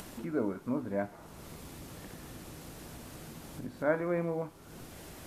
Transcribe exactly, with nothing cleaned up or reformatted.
скидывают, но зря. Присаливаем его.